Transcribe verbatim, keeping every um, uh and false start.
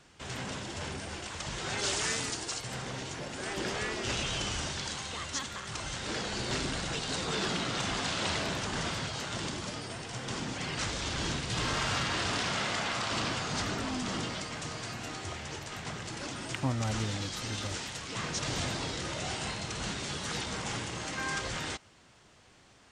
Oh no, I didn't need to do that.